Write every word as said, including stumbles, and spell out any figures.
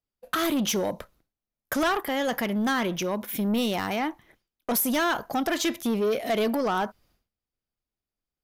are job. Clar că ăla care n-are job, femeia aia, o să ia contraceptive regulat,